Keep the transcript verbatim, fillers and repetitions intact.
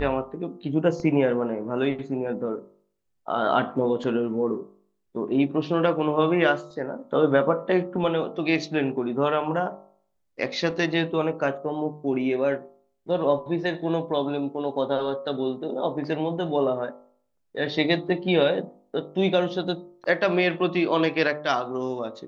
আমার থেকে কিছুটা সিনিয়র, মানে ভালোই সিনিয়র, ধর আ- আট ন বছরের বড়। তো এই প্রশ্নটা কোনোভাবেই আসছে না। তবে ব্যাপারটা একটু মানে তোকে এক্সপ্লেন করি। ধর আমরা একসাথে যেহেতু অনেক কাজকর্ম করি, এবার ধর অফিসের কোনো প্রবলেম, কোনো কথাবার্তা বলতে হলে অফিসের মধ্যে বলা হয়। এবার সেক্ষেত্রে কি হয়, তো তুই কারোর সাথে, একটা মেয়ের প্রতি অনেকের একটা আগ্রহ আছে,